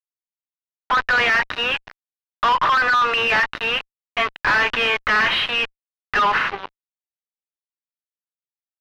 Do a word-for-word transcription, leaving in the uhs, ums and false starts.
motoyaki, okonomiyaki, and agedashi tofu.